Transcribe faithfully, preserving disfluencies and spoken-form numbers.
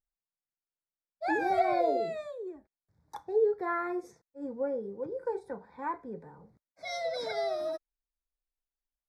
Yay! Hey, you guys. Hey, wait, what are you guys so happy about?